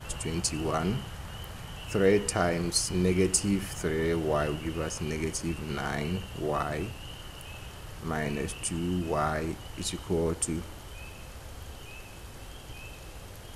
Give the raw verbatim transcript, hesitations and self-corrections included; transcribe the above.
twenty-one. three times negative three y will give us negative nine y minus two y is equal to